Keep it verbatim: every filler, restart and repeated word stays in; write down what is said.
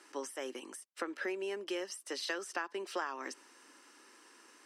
Full savings, from premium gifts to show-stopping flowers.